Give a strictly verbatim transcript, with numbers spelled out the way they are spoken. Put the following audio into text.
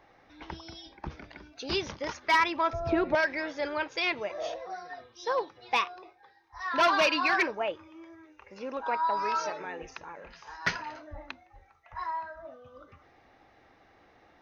Jeez, this fatty wants two burgers and one sandwich. So fat. No, lady, you're gonna wait. Because you look like the recent Miley Cyrus.